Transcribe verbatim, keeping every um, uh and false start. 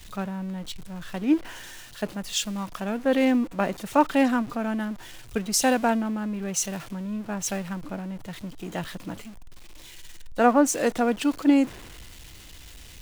همکارم نجیبه خلیل خدمت شما قرار داریم. با اتفاق همکارانم پرودوسر برنامه میرویس رحمانی و سایر همکاران تکنیکی در خدمتیم. در آغاز توجه کنید